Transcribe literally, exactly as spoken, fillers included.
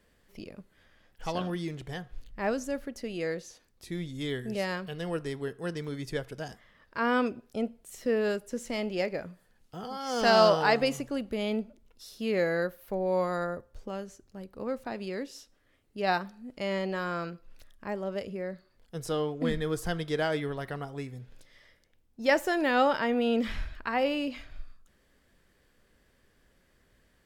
you. How so, long were you in Japan? I was there for two years. Two years. Yeah. And then where they where where they move you to after that? Um, into to San Diego. Oh. So I basically been here for plus like over five years. Yeah, and um, I love it here. And so when it was time to get out, you were like, I'm not leaving. Yes and no. I mean, I